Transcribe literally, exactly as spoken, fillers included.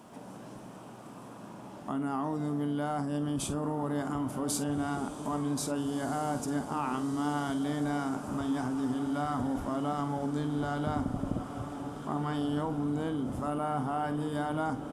ونعوذ بالله من شرور أنفسنا ومن سيئات أعمالنا من يهده الله فلا مضل له ومن يضلل فلا هادي له.